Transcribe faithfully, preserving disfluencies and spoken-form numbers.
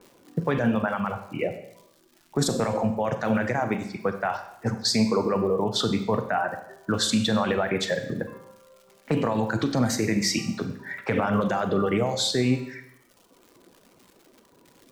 e poi dà il nome alla malattia. Questo però comporta una grave difficoltà per un singolo globulo rosso di portare l'ossigeno alle varie cellule e provoca tutta una serie di sintomi che vanno da dolori ossei,